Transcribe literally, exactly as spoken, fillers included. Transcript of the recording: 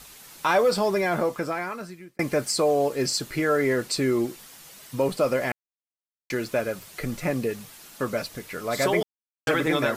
I was holding out hope because I honestly do think that Soul is superior to most other actors that have contended for Best Picture. Like Soul I think everything on that